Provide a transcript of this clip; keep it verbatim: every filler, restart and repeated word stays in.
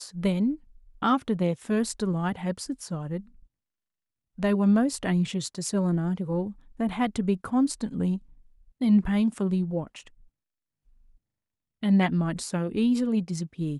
Then, after their first delight had subsided, they were most anxious to sell an article that had to be constantly and painfully watched, and that might so easily disappear.